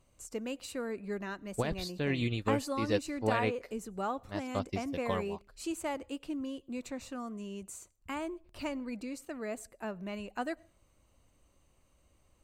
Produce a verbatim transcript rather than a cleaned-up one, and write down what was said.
to make sure you're not missing Webster anything. University's as long as your diet is well planned and varied, she said it can meet nutritional needs and can reduce the risk of many other